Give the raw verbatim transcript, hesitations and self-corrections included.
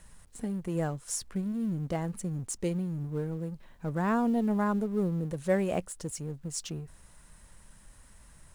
sang the elf, springing and dancing and spinning and whirling around and around the room in the very ecstasy of mischief.